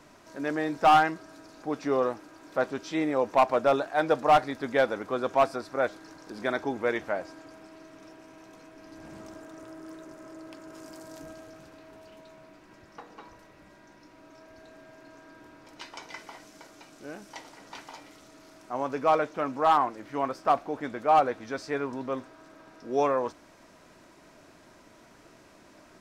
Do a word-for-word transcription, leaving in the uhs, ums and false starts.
In the meantime, put your fettuccine or pappardelle and the broccoli together, because the pasta is fresh. It's going to cook very fast. Yeah. And when the garlic turn brown, if you want to stop cooking the garlic, you just hit it with a little bit of water.